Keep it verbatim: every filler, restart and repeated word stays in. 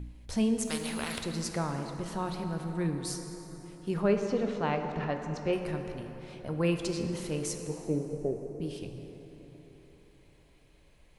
Plainsmen who acted as guide bethought him of a ruse. He hoisted a flag of the Hudson's Bay Company and waved it in the face of the ho-ho beacon.